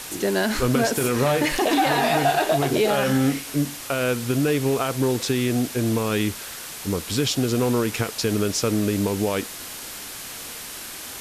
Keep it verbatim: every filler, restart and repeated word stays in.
dinner. Almost dinner, right? Yeah. With, with yeah. Um, uh, the Naval Admiralty in, in my in my position as an honorary captain, and then suddenly my white